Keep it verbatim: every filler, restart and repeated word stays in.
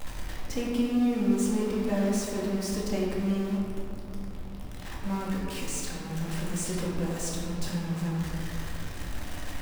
Taking news, Lady Beresford used to take me. Margaret kissed her for this little burst of maternal